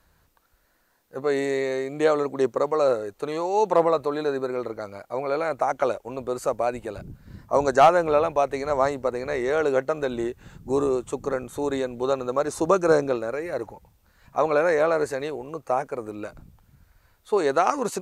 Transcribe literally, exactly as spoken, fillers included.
இப்போ இந்தியாவில் இருக்கக்கூடிய பிரபல எத்தனையோ பிரபல தொழிலதிபர்கள் இருக்காங்க, அவங்களெல்லாம் தாக்கலை, ஒன்றும் பெருசாக பாதிக்கலை. அவங்க ஜாதகங்களெல்லாம் பார்த்தீங்கன்னா வாங்கி பார்த்தீங்கன்னா ஏழு கட்டம் தள்ளி குரு, சுக்கிரன், சூரியன், புதன் இந்த மாதிரி சுபகிரகங்கள் நிறையா இருக்கும். அவங்களெல்லாம் ஏழரை சனி ஒன்றும் தாக்குறது இல்லை. ஸோ ஏதாவது ஒரு